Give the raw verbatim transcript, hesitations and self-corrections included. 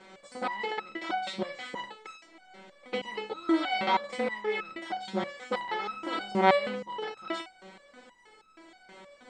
Touch my sack. It can all the way back to my room and touch my foot. And I thought it was my own fault I punched